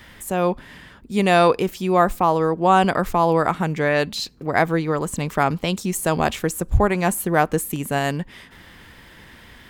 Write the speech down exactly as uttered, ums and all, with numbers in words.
So, you know, if you are follower one or follower one hundred, wherever you are listening from, thank you so much for supporting us throughout this season.